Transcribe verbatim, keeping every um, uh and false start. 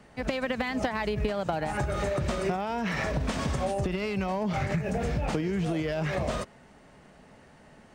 Your favorite events, or how do you feel about it? Uh, today, no, but usually, yeah.